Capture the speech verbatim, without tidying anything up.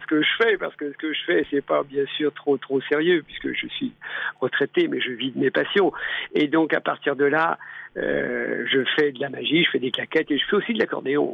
ce que je fais, parce que ce que je fais, c'est pas bien sûr trop trop sérieux, puisque je suis retraité, mais je vis de mes passions. Et donc à partir de là, euh, je fais de la magie, je fais des claquettes et je fais aussi de l'accordéon.